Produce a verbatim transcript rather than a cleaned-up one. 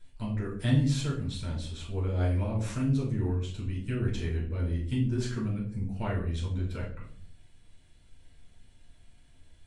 Under any circumstances would I allow friends of yours to be irritated by the indiscriminate inquiries of the detective.